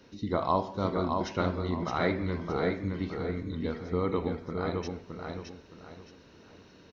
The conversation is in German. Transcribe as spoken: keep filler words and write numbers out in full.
wichtige Aufgabe bestand neben eigenen Veröffentlichungen in der Förderung von Einzelnen.